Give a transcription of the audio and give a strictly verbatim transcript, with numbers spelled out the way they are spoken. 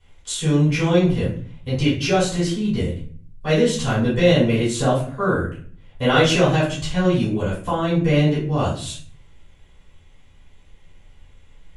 soon joined him and did just as he did. By this time the band made itself heard, and I shall have to tell you what a fine band it was.